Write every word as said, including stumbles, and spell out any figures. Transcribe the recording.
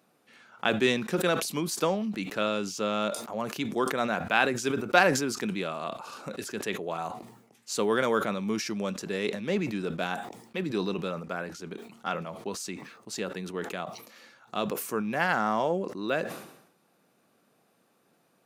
I've been cooking up smooth stone because uh, I want to keep working on that bat exhibit. The bat exhibit is going to be a, it's going to take a while. So we're going to work on the mushroom one today and maybe do the bat, maybe do a little bit on the bat exhibit. I don't know. We'll see. We'll see how things work out. Uh, but for now, let